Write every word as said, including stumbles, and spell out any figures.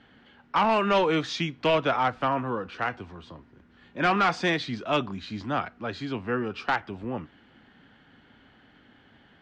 I don't know if she thought that I found her attractive or something. And I'm not saying she's ugly. She's not. Like, she's a very attractive woman.